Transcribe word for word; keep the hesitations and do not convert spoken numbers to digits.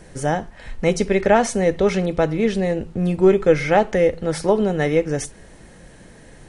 глаза, на эти прекрасные, тоже неподвижные, не горько сжатые, но словно навек застывшие.